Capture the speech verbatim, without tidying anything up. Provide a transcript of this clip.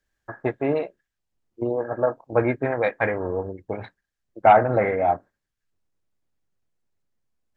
रखे थे ये, मतलब बगीचे में बै- खड़े हुए हो बिल्कुल, गार्डन लगेगा आप।